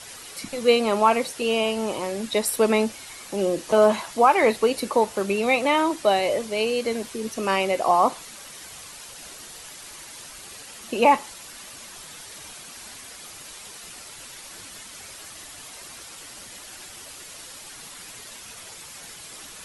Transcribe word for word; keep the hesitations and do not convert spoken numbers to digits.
tubing and water skiing and just swimming. And the water is way too cold for me right now, but they didn't seem to mind at all. Yeah.